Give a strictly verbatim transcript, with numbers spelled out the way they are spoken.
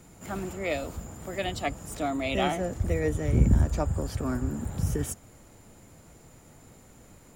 coming through. We're going to check the storm radar. There's a, there is a uh, tropical storm system.